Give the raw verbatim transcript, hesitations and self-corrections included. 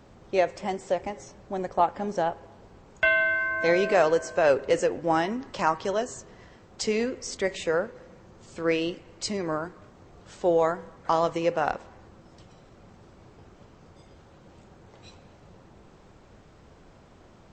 You have ten seconds when the clock comes up. There you go. Let's vote. Is it one, calculus, two, stricture, three, tumor, four, all of the above?